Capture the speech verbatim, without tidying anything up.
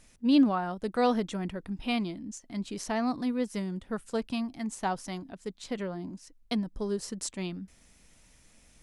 Meanwhile, the girl had joined her companions, and she silently resumed her flicking and sousing of the chitterlings in the pellucid stream.